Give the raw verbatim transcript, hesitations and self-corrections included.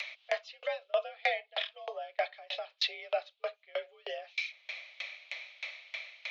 Etifeddodd yr hen dechnoleg ac aeth ati i ddatblygu'r fwyell.